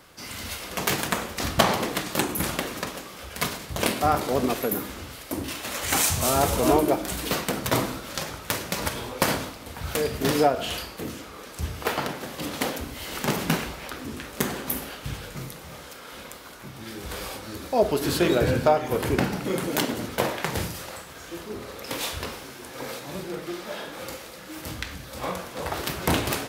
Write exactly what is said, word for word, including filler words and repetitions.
Tako, odmah predam. Tako, noga. E, izaći. Opusti se, igraj se, tako.